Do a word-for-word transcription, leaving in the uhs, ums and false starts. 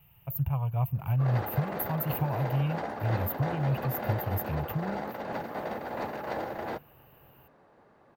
hast den Paragraphen hundertfünfundzwanzig V A G. Wenn du das googeln möchtest, kannst du das gerne tun.